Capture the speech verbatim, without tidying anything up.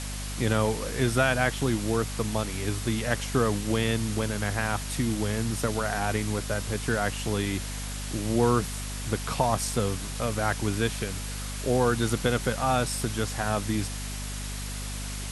You know, is that actually worth the money? Is the extra win, win and a half, two wins that we're adding with that pitcher actually worth the cost of, of acquisition? Or does it benefit us to just have these